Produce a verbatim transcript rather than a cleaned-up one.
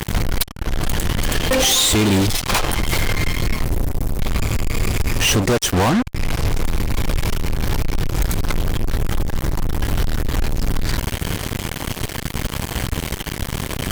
Silly. So that's one.